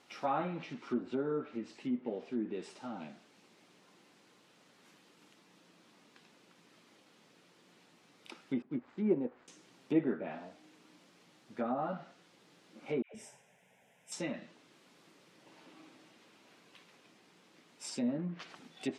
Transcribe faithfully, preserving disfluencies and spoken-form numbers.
trying to preserve his people through this time. We, we see in this bigger battle, God hates sin. Sin